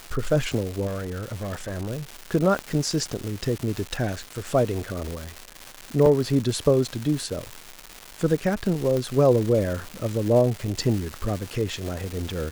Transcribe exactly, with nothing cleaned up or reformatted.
professional warrior of our family, could not consistently take me to task for fighting Conway, nor was he disposed to do so, for the captain was well aware of the long-continued provocation I had endured.